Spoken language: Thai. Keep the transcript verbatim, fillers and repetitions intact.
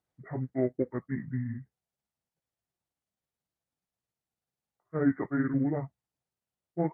ทำตัวปกติดี ใครจะไปรู้ล่ะว่า